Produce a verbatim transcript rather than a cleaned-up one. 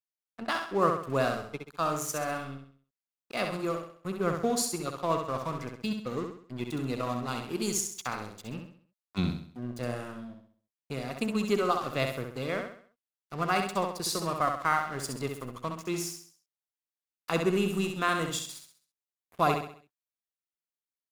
And that worked well because, um, yeah, when you're when you're hosting a call for one hundred people and you're doing it online, it is challenging. Mm. And um, yeah, I think we did a lot of effort there. And when I talk to some of our partners in different countries, I believe we've managed quite